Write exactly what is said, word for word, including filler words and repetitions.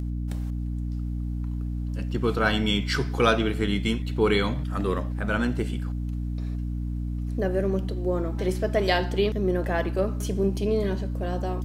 È tipo tra i miei cioccolati preferiti, tipo Oreo. Adoro, è veramente figo. Davvero molto buono. Rispetto agli altri è meno carico. Questi puntini nella cioccolata